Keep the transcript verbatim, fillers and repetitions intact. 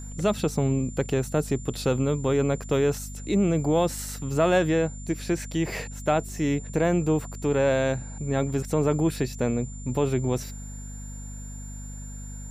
Zawsze są takie stacje potrzebne, bo jednak to jest inny głos w zalewie tych wszystkich stacji, trendów, które jakby chcą zagłuszyć ten Boży głos.